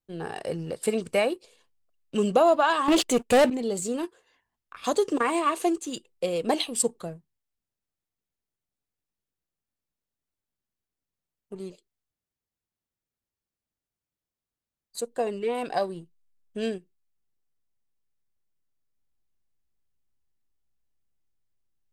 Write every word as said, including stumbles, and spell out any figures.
الفيلم بتاعي من بابا بقى عامل تركايه من اللذينه، حاطط معاها عارفه انتي آه، ملح وسكر. قوليلي. سكر ناعم قوي. امم.